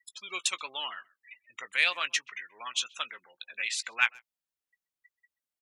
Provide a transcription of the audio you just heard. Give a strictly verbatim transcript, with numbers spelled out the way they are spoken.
Pluto took alarm and prevailed on Jupiter to launch a thunderbolt at Ace Galactica.